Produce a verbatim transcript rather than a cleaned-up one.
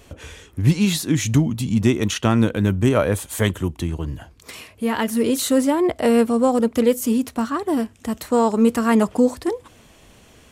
Wie ist euch du die Idee entstanden, eine B A F-Fanclub zu gründen? Ja, also ich, Josiane, äh, wir waren auf der letzten Hitparade. Das war mit Rainer Kurten.